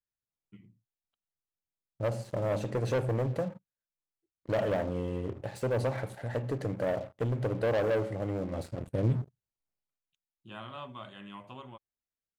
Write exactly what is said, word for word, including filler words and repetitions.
بس انا عشان كده شايف ان انت، لا يعني احسبها صح في حته انت ايه اللي انت بتدور عليه قوي في الهانيمون مثلا، فاهمني؟ يعني انا ب... يعني يعتبر